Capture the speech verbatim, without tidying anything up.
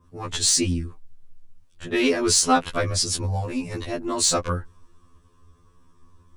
Want to see you. Today I was slapped by Missus Maloney and had no supper.